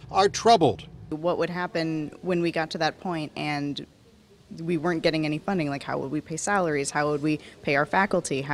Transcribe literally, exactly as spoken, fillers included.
are troubled. What would happen when we got to that point and we weren't getting any funding? Like, how would we pay salaries? How would we pay our faculty? How